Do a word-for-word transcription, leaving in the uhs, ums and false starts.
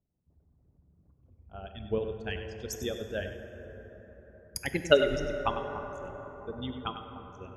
uh, in World of Tanks just the other day. I can tell you as the comer comes in, the newcomer comes in.